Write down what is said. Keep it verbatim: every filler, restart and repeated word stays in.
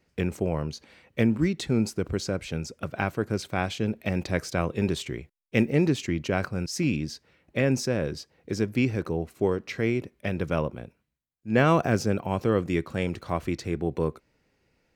informs, and retunes the perceptions of Africa's fashion and textile industry, an industry Jacqueline sees and says is a vehicle for trade and development. Now, as an author of the acclaimed coffee table book,